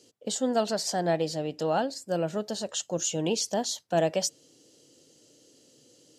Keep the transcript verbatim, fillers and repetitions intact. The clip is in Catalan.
És un dels escenaris habituals de les rutes excursionistes per a aquesta zona.